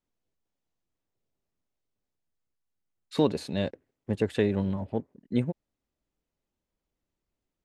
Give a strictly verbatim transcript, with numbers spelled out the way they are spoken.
そうですね。めちゃくちゃいろんな、ほ日本